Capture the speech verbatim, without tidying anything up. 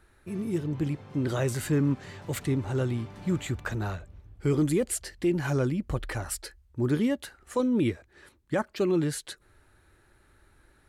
in ihren beliebten Reisefilmen auf dem Hallali YouTube-Kanal. Hören Sie jetzt den Hallali Podcast, moderiert von mir, Jagdjournalist